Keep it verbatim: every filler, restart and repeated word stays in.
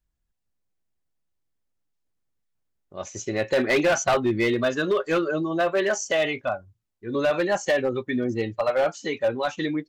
Nossa, esse Neto é, é engraçado de ver ele, mas eu não, eu, eu não levo ele a sério, hein, cara. Eu não levo ele a sério nas opiniões dele. Falar a verdade pra você, cara. Eu não acho ele muito